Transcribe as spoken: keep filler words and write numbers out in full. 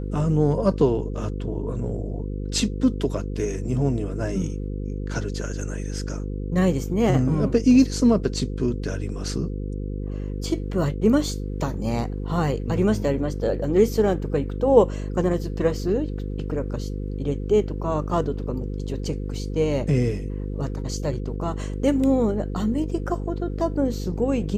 あの、あと、あと、あの、チップとかって日本にはないカルチャーじゃないですか。ないですね。うん、やっぱりイギリスもやっぱチップってあります？チップありましたね。はい、ありましたありました。あのレストランとか行くと必ずプラスいくらか入れてとか、カードとかも一応チェックして渡したりとか。えー、でもアメリカほど多分すごいギ